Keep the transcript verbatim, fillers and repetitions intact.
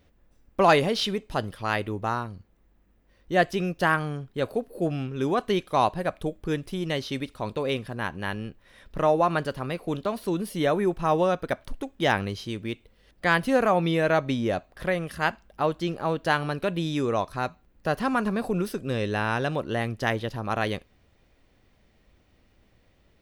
ปล่อยให้ชีวิตผ่อนคลายดูบ้างอย่าจริงจังอย่าควบคุมหรือว่าตีกรอบให้กับทุกพื้นที่ในชีวิตของตัวเองขนาดนั้นเพราะว่ามันจะทำให้คุณต้องสูญเสียวิลพาวเวอร์ไปกับทุกๆอย่างในชีวิตการที่เรามีระเบียบเคร่งครัดเอาจริงเอาจังมันก็ดีอยู่หรอกครับแต่ถ้ามันทำให้คุณรู้สึกเหนื่อยล้าและหมดแรงใจจะทำอะไรอย่าง